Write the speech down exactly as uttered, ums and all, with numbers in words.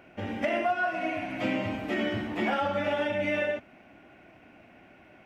Hey buddy, how can I get